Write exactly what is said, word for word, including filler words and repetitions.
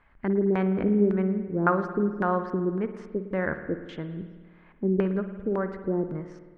And the men and women roused themselves in the midst of their afflictions, and they looked towards gladness,